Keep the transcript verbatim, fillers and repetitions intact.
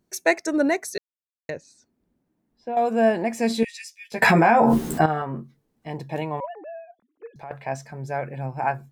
expect in the next issue? So the next issue is just to come out, um, and depending on when the podcast comes out, it'll have